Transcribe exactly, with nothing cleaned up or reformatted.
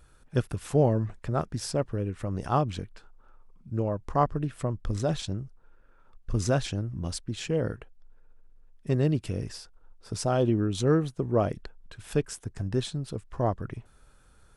If the form cannot be separated from the object, nor property from possession, possession must be shared. In any case, society reserves the right to fix the conditions of property.